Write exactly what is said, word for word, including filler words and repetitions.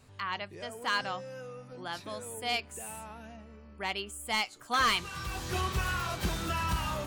Out of the saddle. Level six. Ready, set, climb.